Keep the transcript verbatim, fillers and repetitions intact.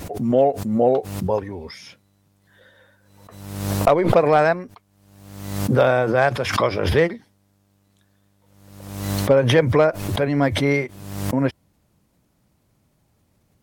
molt, molt valiós. Avui parlarem d'altres coses d'ell. Per exemple, tenim aquí una